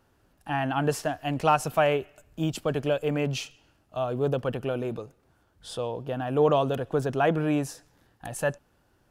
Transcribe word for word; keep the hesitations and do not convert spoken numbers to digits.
and understand and classify each particular image uh, with a particular label. So again, I load all the requisite libraries. I set